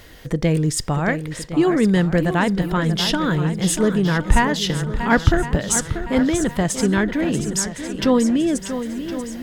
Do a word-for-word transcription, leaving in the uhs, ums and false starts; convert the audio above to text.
The Daily Spark, the Daily Spark. You'll remember You'll that I've defined that shine, shine as living our passion, our purpose, our purpose and manifesting our dreams. Join me as